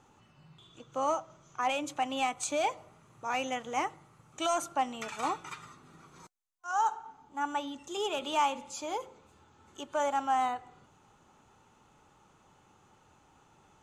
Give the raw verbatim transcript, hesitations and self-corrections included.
இப்போது அரேஞ்ச் பண்ணியாச்சு. பாய்லரில் க்ளோஸ் பண்ணிடுறோம். இப்போது நம்ம இட்லி ரெடி ஆயிடுச்சு. இப்போ நம்ம